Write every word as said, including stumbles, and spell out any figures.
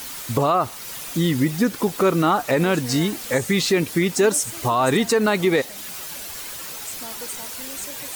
ಬಾ, ಈ ವಿದ್ಯುತ್ ಕುಕ್ಕರ್ನ ಎನರ್ಜಿ ಎಫಿಷಿಯೆಂಟ್ ಫೀಚರ್ಸ್ ಭಾರಿ ಚೆನ್ನಾಗಿವೆ.